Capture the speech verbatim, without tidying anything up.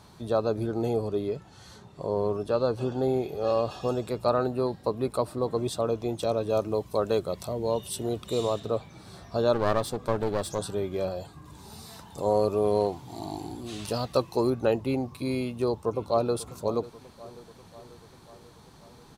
ज़्यादा भीड़ नहीं हो रही है और ज़्यादा भीड़ नहीं होने के कारण जो पब्लिक का फ्लो कभी साढ़े तीन चार हज़ार लोग पर डे का था वो अब सिमट के मात्र हज़ार बारह सौ पर डे के आसपास रह गया है। और जहाँ तक कोविड नाइन्टीन की जो प्रोटोकॉल है उसको फॉलो